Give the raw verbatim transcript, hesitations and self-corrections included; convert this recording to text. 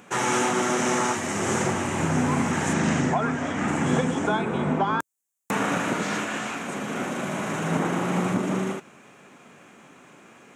six ninety-five.